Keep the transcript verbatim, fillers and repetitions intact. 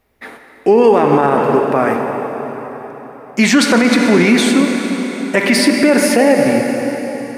o amado do Pai. E justamente por isso é que se percebe